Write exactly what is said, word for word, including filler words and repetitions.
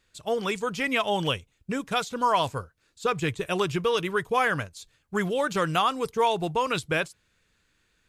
Only Virginia only. New customer offer. Subject to eligibility requirements. Rewards are non-withdrawable bonus bets.